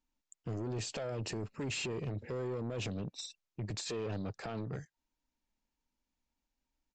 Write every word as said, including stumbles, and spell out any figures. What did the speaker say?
I really started to appreciate imperial measurements. You could say I'm a convert.